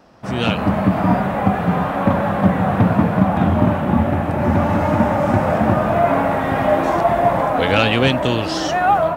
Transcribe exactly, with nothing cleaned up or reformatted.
Final. Juega la Juventus.